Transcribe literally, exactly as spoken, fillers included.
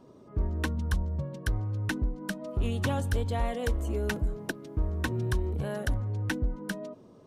He just a gyrate you. Mm, yeah.